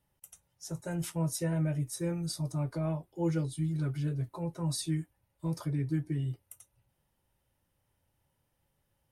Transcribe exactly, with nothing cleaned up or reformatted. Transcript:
Certaines frontières maritimes sont encore aujourd'hui l'objet de contentieux entre les deux pays.